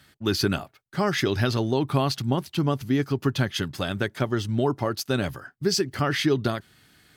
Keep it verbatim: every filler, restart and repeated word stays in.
Listen up. CarShield has a low-cost month-to-month vehicle protection plan that covers more parts than ever. Visit car shield dot com.